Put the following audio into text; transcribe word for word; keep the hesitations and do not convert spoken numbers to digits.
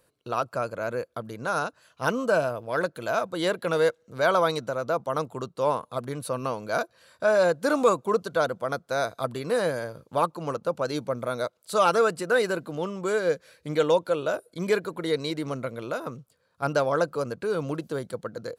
Lock ஆகுறாரு அப்படின்னா அந்த வழக்கில் அப்போ ஏற்கனவே வேலை வாங்கி தரதா பணம் கொடுத்தோம் அப்படின்னு சொன்னவங்க திரும்ப கொடுத்துட்டாரு பணத்தை அப்படின்னு வாக்குமூலத்தை பதிவு பண்ணுறாங்க. ஸோ அதை வச்சு தான் இதற்கு முன்பு இங்கே லோக்கலில் இங்கே இருக்கக்கூடிய நீதிமன்றங்களில் அந்த வழக்கு வந்துட்டு முடித்து வைக்கப்பட்டது.